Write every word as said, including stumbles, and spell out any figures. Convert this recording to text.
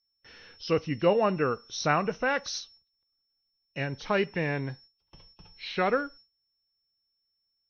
So if you go under sound effects and type in shutter,